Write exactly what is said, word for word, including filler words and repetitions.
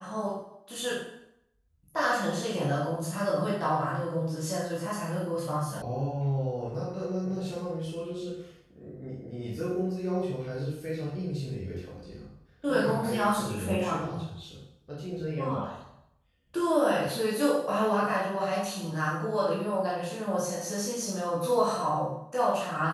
然后就是大城市一点的公司，它可能会倒打那个工资线，所以它才会给我 sponsor。哦，那那那那相当于说就是你你你这个工资要求还是非常硬性的一个条件啊，那对，你工资要求是还只能去非常硬。大城市，那竞争也很大。对，所以就啊，我还感觉我还挺难过的，因为我感觉是因为我前期的信息没有做好调查，